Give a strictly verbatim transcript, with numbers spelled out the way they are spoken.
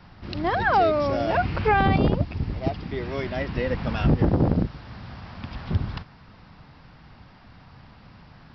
No, uh, no crying. It has to be a really nice day to come out here.